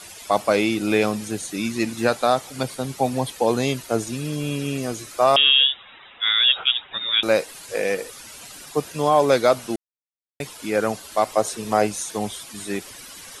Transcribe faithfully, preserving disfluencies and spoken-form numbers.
Papa aí, Leão dezesseis, ele já tá começando com algumas polêmicazinhas e tal. É, continuar o legado do, né, que era um Papa assim mais, vamos dizer,